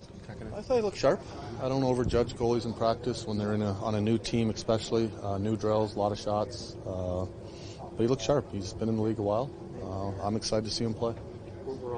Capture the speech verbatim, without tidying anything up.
I thought he looked sharp. I don't overjudge goalies in practice when they're in a, on a new team, especially uh, new drills, a lot of shots. Uh, but he looked sharp. He's been in the league a while. Uh, I'm excited to see him play.